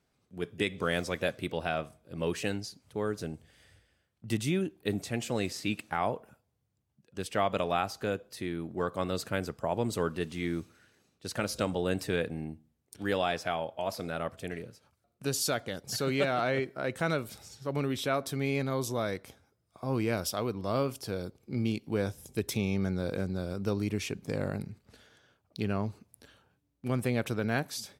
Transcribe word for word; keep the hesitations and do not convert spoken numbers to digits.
with big brands like that, people have emotions towards. And did you intentionally seek out this job at Alaska to work on those kinds of problems, or did you just kind of stumble into it and realize how awesome that opportunity is? The second. So yeah, I, I kind of, someone reached out to me and I was like, oh yes, I would love to meet with the team and the, and the, the leadership there. And, you know, one thing after the next,